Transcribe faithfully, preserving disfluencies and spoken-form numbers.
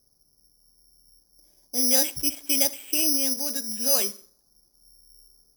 легкий стиль общения будут джой